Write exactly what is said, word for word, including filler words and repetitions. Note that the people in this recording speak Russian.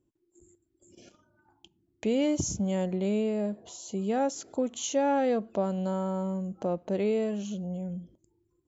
песня лепс я скучаю по нам по прежним